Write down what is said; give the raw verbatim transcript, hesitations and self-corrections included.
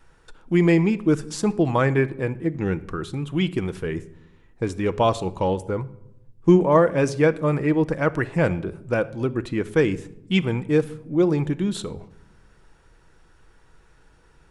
We may meet with simple-minded and ignorant persons, weak in the faith, as the Apostle calls them, who are as yet unable to apprehend that liberty of faith, even if willing to do so.